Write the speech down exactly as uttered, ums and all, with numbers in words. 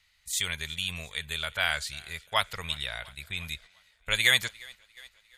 dell'I M U e della Tasi, è quattro miliardi, quindi praticamente